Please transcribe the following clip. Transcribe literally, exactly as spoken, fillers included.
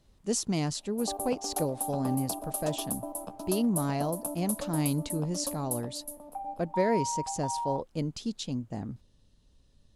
This master was quite skillful in his profession, being mild and kind to his scholars, but very successful in teaching them.